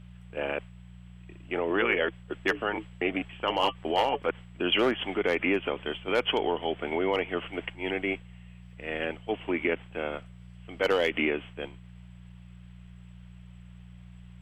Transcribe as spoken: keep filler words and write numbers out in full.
that, you know, really are, are different, maybe some off the wall, but there's really some good ideas out there. So that's what we're hoping. We want to hear from the community and hopefully get uh, some better ideas than